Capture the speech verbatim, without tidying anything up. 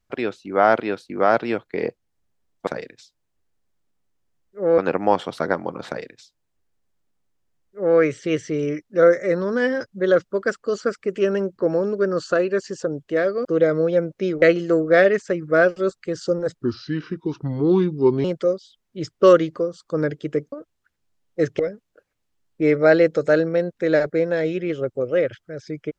barrios y barrios y barrios que Buenos Aires. Son hermosos acá en Buenos Aires. Uy, sí, sí. Lo- En una de las pocas cosas que tienen en común Buenos Aires y Santiago, cultura muy antigua. Hay lugares, hay barrios que son específicos, muy bonitos, históricos, con arquitectura. Es que, que vale totalmente la pena ir y recorrer. Así que